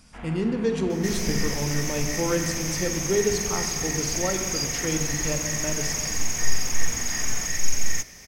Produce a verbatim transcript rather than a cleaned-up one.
An individual newspaper owner might, for instance, have the greatest possible dislike for the trade in patent medicine.